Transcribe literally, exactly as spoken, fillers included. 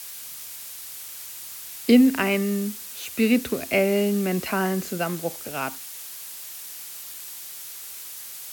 in einen spirituellen, mentalen Zusammenbruch geraten.